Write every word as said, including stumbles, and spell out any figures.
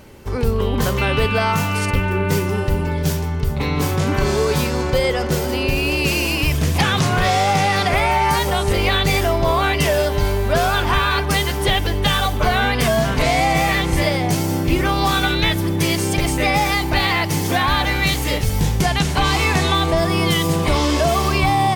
Remember it lost in the read. Oh, you better believe I'm a redhead. Don't say I need to warn you. Run hard with the temper that'll burn you. Head said you don't wanna mess with this. Take a step back and try to resist. Got a fire in my belly that's gone low, yeah.